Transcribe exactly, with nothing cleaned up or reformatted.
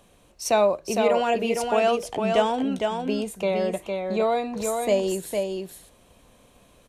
So if so you don't want to be spoiled, spoiled, don't, don't be scared. Be scared. You're, you're safe. safe.